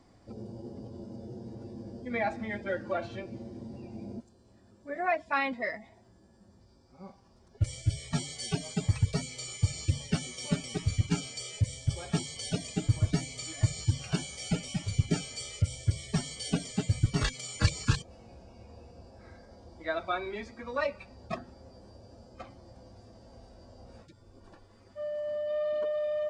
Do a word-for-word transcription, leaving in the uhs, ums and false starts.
You may ask me your third question. Where do I find her? Oh. You gotta find the music of the lake.